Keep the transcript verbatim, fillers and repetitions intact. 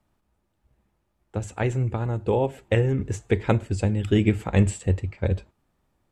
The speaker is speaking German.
Das Eisenbahner Dorf Elm ist bekannt für seine rege Vereinstätigkeit.